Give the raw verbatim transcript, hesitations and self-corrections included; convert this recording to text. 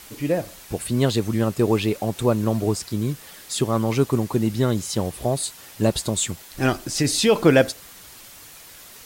populaire. Pour finir, j'ai voulu interroger Antoine Lambroschini sur un enjeu que l'on connaît bien ici en France, l'abstention. Alors, c'est sûr que l'abstention